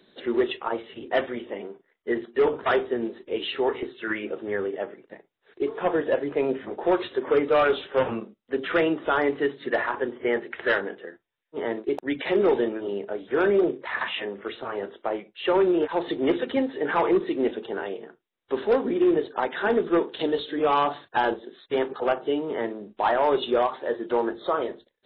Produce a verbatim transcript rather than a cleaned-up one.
through which I see everything, is Bill Bryson's A Short History of Nearly Everything. It covers everything from quarks to quasars, from the trained scientist to the happenstance experimenter. And it rekindled in me a yearning passion for science by showing me how significant and how insignificant I am. Before reading this, I kind of wrote chemistry off as stamp collecting and biology off as a dormant science.